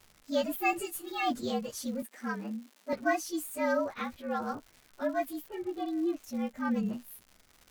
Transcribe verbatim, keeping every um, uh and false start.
He had assented to the idea that she was common, but was she so, after all, or was he simply getting used to her commonness?